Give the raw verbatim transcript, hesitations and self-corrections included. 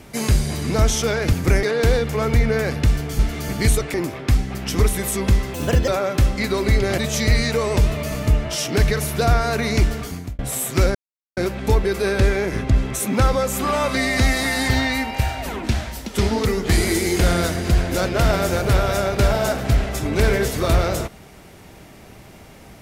Naše brege, planine, visokim čvrsticu brda i doline, Čiro, šmeker stari, sve pobjede s nama slavi. Turbina, na na na na na, Neretva.